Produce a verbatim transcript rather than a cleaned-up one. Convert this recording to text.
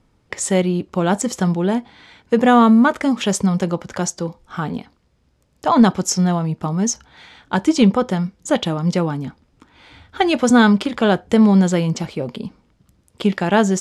K serii Polacy w Stambule wybrałam matkę chrzestną tego podcastu, Hanię. To ona podsunęła mi pomysł, a tydzień potem zaczęłam działania. Hanię poznałam kilka lat temu na zajęciach jogi. Kilka razy